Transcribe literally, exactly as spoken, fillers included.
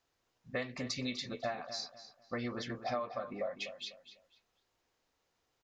Ben continued to the pass, where he was repelled by the archers.